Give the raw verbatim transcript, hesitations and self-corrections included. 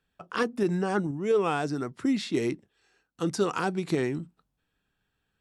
I did not realize and appreciate until I became